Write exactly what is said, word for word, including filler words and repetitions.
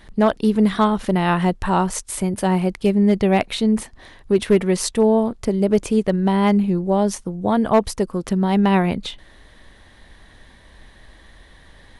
Not even half an hour had passed since I had given the directions which would restore to liberty the man who was the one obstacle to my marriage.